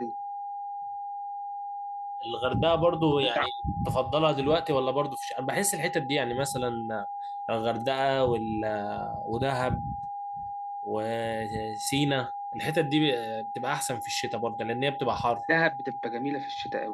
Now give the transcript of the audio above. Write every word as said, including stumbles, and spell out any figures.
الغردقه برضو انت يعني تفضلها دلوقتي ولا برضو في ش... أنا بحس الحتت دي يعني مثلا الغردقه وال... ودهب وسينا، الحتت دي بتبقى احسن في الشتاء برضه لان هي بتبقى حر. دهب بتبقى جميله في الشتاء.